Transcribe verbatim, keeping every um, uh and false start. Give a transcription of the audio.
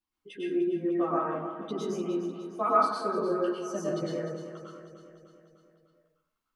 Tree nearby, which is named Fox Grove Cemetery.